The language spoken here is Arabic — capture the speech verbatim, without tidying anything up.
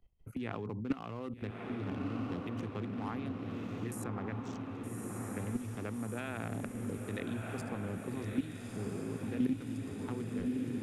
فيها أو ربنا أراد لك فيها إن أنت تمشي طريق معيّن لسه ما جاتش، فاهمني؟ فلمّا ده تلاقيه قصة من القصص دي وده اللي أنت بتحاول ت